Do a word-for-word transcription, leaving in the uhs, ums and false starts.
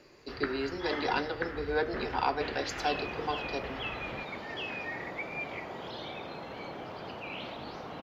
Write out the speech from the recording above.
gewesen, wenn die anderen Behörden ihre Arbeit rechtzeitig gemacht hätten.